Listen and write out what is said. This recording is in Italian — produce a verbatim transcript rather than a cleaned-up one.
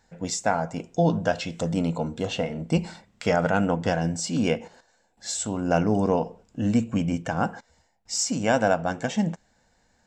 acquistati o da cittadini compiacenti che avranno garanzie sulla loro liquidità, sia dalla banca centrale